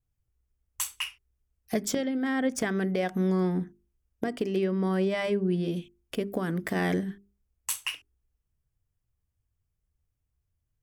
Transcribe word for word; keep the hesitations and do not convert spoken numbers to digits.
Acoli maro camo dek ngo ma kiliyo moo oya i wiye ki kwon kal.